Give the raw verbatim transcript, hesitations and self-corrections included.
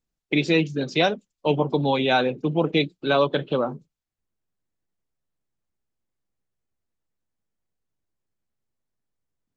¿Crisis existencial o por comodidades? ¿Tú por qué lado crees que va?